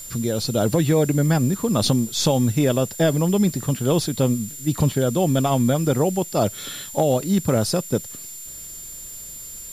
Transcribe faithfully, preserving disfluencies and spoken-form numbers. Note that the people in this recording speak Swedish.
fungerar så där. Vad gör det med människorna som, som hela, även om de inte kontrollerar oss utan vi kontrollerar dem, men använder robotar, A I på det här sättet?